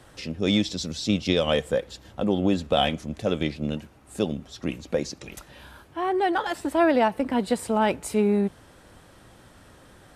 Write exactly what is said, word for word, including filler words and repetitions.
who are used to sort of C G I effects and all the whiz-bang from television and film screens, basically? Uh, no, not necessarily. I think I just like to